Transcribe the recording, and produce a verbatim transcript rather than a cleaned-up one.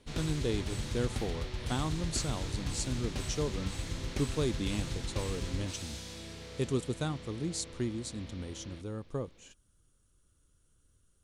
Jonathan and David, therefore, found themselves in the center of the children who played the antics already mentioned. It was without the least previous intimation of their approach.